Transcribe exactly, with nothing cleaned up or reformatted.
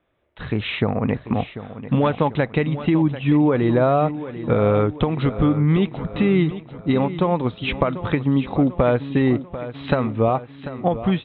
très chiant honnêtement. Moi tant que la qualité audio elle est là, euh, tant que je peux m'écouter et entendre si je parle près du micro ou pas assez, ça me va. En plus